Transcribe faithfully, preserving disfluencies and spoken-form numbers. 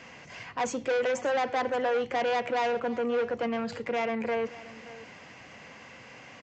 Así que el resto de la tarde lo dedicaré a crear el contenido que tenemos que crear en redes.